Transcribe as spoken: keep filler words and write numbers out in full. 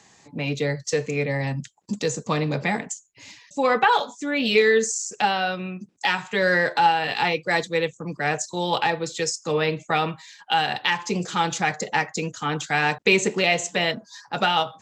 major to theater and disappointing my parents. For about three years um, after uh, I graduated from grad school, I was just going from uh, acting contract to acting contract. Basically, I spent about